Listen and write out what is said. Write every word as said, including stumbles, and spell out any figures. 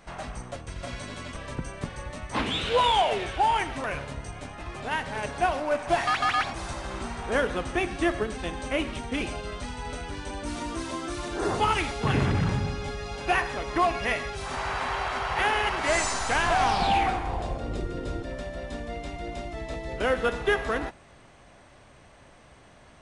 Whoa! Horn drill! That had no effect. There's a big difference in H P. Body slam! That's a good hit! And it's down! There's a difference